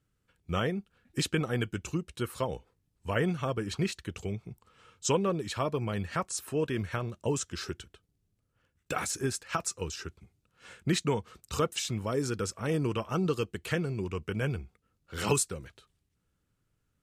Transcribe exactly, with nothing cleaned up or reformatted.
Nein, ich bin eine betrübte Frau. Wein habe ich nicht getrunken, sondern ich habe mein Herz vor dem Herrn ausgeschüttet. Das ist Herzausschütten. Nicht nur tröpfchenweise das ein oder andere bekennen oder benennen. Raus damit!